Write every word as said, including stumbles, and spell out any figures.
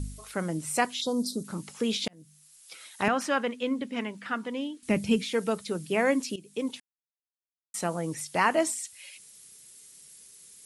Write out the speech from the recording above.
from inception to completion. I also have an independent company that takes your book to a guaranteed selling status.